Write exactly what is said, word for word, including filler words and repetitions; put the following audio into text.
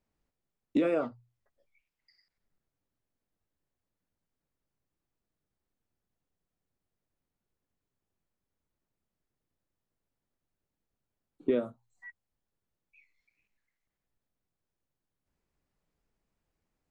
Ja, ja. Ja.